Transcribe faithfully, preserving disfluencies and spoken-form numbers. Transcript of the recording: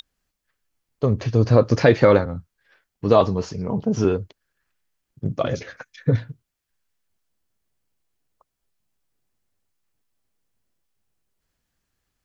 都都都都太漂亮了，不知道怎么形容，但是明白的。